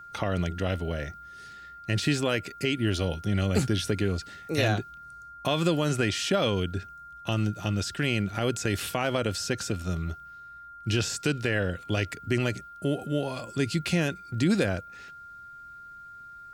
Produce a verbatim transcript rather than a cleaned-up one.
car and like drive away. And she's like eight years old, you know, like they're just like girls. Yeah. And of the ones they showed on the, on the screen, I would say five out of six of them just stood there like being like, like you can't do that.